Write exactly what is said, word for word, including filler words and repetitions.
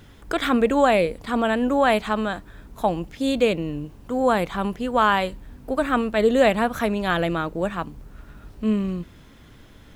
ก็ทำไปด้วยทำอันนั้นด้วยทำอ่ะของพี่เด่นด้วยทำพี่วายกูก็ทำไปเรื่อยๆถ้าใครมีงานอะไรมากูก็ทำอืม